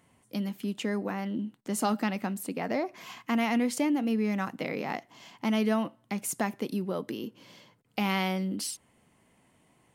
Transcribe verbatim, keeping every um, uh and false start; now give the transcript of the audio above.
in the future when this all kind of comes together. And I understand that maybe you're not there yet. And I don't expect that you will be. And